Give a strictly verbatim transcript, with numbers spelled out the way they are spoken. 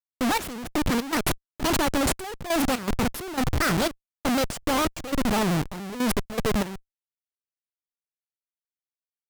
The Russians becoming right, but I can still close down for two months' time and make strong trade volume and lose the COVID nineteen.